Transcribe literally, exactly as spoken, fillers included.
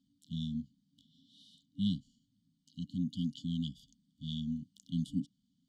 Um, yeah, I couldn't thank you enough. Um, unfortunately,